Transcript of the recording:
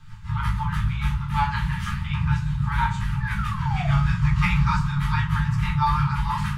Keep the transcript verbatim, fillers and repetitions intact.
I'm going to be able to find that picture of K Custom crash. You know, the, the K Custom hybrids, K Dollar, I lost